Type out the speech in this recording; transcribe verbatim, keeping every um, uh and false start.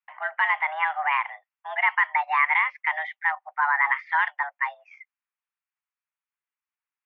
La culpa la tenia el govern, un grapat de lladres que no es preocupava de la sort del país.